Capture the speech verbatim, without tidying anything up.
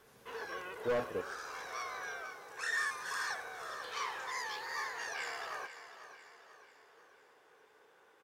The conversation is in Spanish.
cuatro,